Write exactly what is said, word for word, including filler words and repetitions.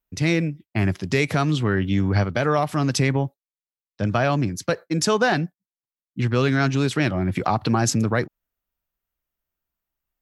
maintain. And if the day comes where you have a better offer on the table, then by all means. But until then, you're building around Julius Randle. And if you optimize him the right way,